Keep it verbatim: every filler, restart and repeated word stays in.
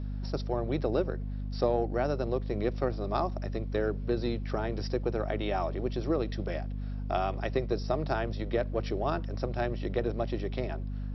for, and we delivered. So rather than looking gift horse in the mouth, I think they're busy trying to stick with their ideology, which is really too bad. Um, I think that sometimes you get what you want, and sometimes you get as much as you can.